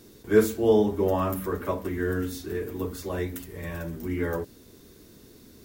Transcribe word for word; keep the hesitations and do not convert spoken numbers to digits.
This will go on for a couple of years, it looks like, and we are